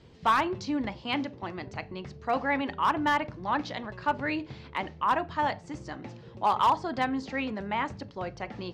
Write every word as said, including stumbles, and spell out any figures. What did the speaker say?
Fine-tune the hand deployment techniques, programming automatic launch and recovery and autopilot systems, while also demonstrating the mass deploy technique